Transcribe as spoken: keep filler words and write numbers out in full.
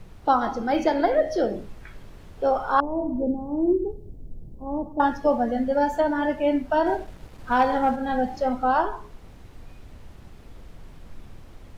पाँच मई चल रही बच्चों। तो आज दिनांक और पाँच को भजन दिवस है हमारे केंद्र पर। आज हम अपने बच्चों का